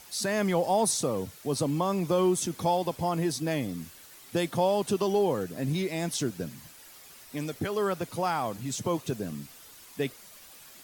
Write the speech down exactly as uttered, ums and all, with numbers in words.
Samuel also was among those who called upon his name. They called to the Lord, and he answered them. In the pillar of the cloud he spoke to them. They